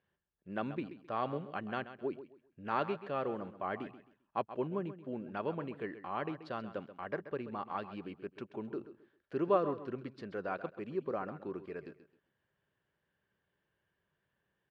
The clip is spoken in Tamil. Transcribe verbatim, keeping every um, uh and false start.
நம்பி தாமும் அந்நாட்போய் நாகைக்காரோணம் பாடி அப்பொன்மணிப்பூன் நவமணிகள் ஆடை சாந்தம் அடற்பரிமா ஆகியவை பெற்றுக்கொண்டு திருவாரூர் திரும்பிச் சென்றதாக பெரிய புராணம் கூறுகிறது.